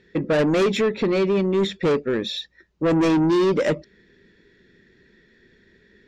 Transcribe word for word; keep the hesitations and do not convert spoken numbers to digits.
by major Canadian newspapers when they need a